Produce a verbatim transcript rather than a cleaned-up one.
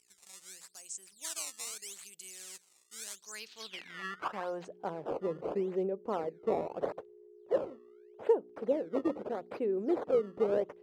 Poisonous spices, whatever it is you do, we are grateful that you chose us when choosing a podcast. So, today we get to talk to Mister Derek